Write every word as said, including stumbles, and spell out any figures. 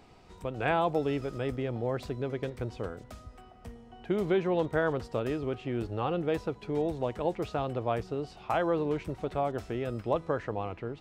but now believe it may be a more significant concern. Two visual impairment studies, which use non-invasive tools like ultrasound devices, high-resolution photography, and blood pressure monitors,